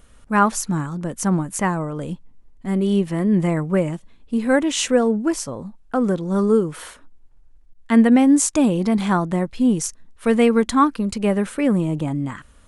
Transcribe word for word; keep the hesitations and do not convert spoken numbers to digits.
Ralph smiled, but somewhat sourly, and even therewith he heard a shrill whistle a little aloof. And the men stayed and held their peace, for they were talking together freely again now.